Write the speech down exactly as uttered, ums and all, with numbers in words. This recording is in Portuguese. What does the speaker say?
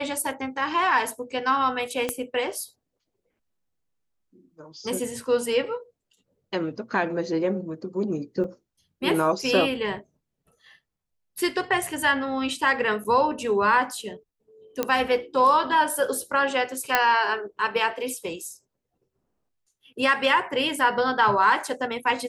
seja setenta reais, porque normalmente é esse preço, Nossa, nesses exclusivos. é muito caro, mas ele é muito bonito. Minha Nossa, filha, se tu pesquisar no Instagram Voo de Wattia, tu vai ver todos os projetos que a, a Beatriz fez. E a Beatriz, a dona da Wattia, também faz